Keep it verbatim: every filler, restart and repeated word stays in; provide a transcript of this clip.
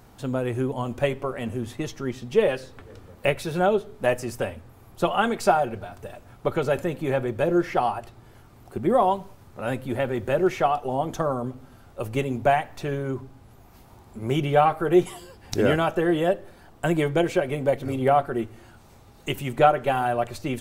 somebody who on paper and whose history suggests X's and O's, that's his thing. So I'm excited about that because I think you have a better shot, could be wrong, but I think you have a better shot long term of getting back to mediocrity. And yeah. You're not there yet. I think you have a better shot at getting back to mediocrity if you've got a guy like a Steve